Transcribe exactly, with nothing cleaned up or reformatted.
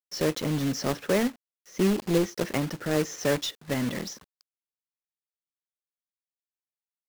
search engine software, see List of enterprise search vendors.